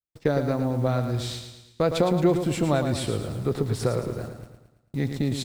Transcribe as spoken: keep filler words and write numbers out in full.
کردم و بعدش بچه هم جفتشون مریض شدن. دو تا پسر بودن، یکیش